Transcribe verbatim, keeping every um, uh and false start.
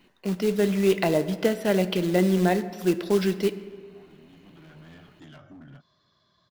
ont évalué à la vitesse à laquelle l'animal pouvait projeter